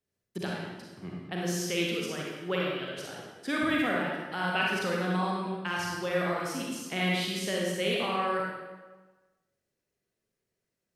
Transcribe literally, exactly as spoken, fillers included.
the diamond. Mm-hmm. And the stage was like way on the other side. So we were pretty far back. Uh, back to the story. My mom asked, where are the seats? And she says they are